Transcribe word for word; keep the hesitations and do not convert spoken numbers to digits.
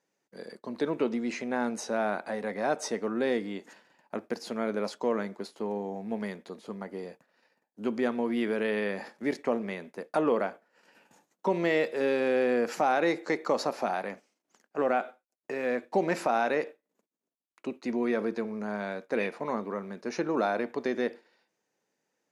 eh, contenuto di vicinanza ai ragazzi, ai colleghi, al personale della scuola in questo momento, insomma, che dobbiamo vivere virtualmente. Allora, come eh, fare? Che cosa fare? Allora, eh, come fare? Tutti voi avete un uh, telefono, naturalmente cellulare, potete